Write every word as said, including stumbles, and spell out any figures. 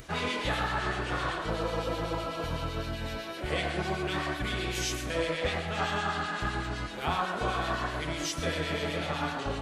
Cristo,